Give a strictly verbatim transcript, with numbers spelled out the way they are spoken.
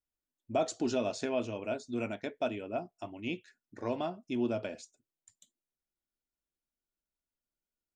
Va exposar les seves obres durant aquest període a Munic, Roma i Budapest.